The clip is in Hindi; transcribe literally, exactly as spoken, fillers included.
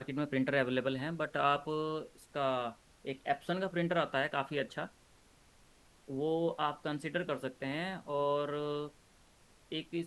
मार्केट में प्रिंटर अवेलेबल हैं, बट आप इसका एक एप्सन का प्रिंटर आता है काफ़ी अच्छा, वो आप कंसिडर कर सकते हैं। और एक